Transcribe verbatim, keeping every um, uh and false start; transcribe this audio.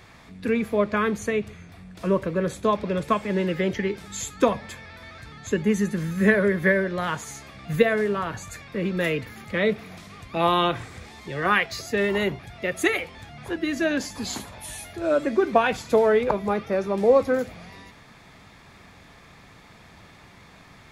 three, four times, say, oh, look, I'm gonna stop, I'm gonna stop, and then eventually stopped. So this is the very, very last, very last that he made, okay? Uh, you're right, so then that's it. So this is the, uh, the goodbye story of my Tesla motor.